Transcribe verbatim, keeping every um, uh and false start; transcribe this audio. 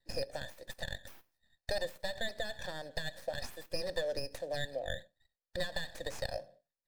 to plastics tech. Go to specright.com backslash sustainability to learn more. Now back to the show.